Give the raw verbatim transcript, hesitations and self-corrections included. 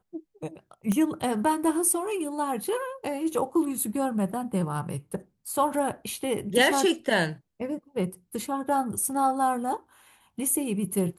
Yıl, e, ben daha sonra yıllarca e, hiç okul yüzü görmeden devam ettim. Sonra işte dışarı, Gerçekten. evet evet, dışarıdan sınavlarla liseyi bitirdim.